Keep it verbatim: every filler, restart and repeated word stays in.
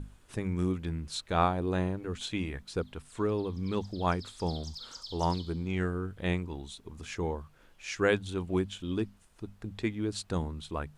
Nothing moved in sky, land, or sea except a frill of milk-white foam along the nearer angles of the shore, shreds of which licked the contiguous stones like